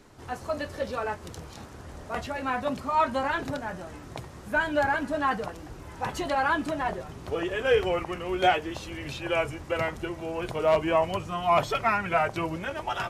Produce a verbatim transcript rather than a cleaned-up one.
از خودت خجالت بکش. بچه های مردم کار دارن تو نداری، زن دارن تو نداری، بچه دارن تو نداری. وای الهی قربون اون لحجه شیرین شیرازیت برم که بابای خدا بیامرزم عاشق همین لحجه بود. نه نه منم